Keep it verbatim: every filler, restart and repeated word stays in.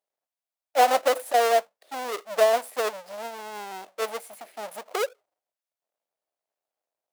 é uma pessoa que gosta de exercício físico,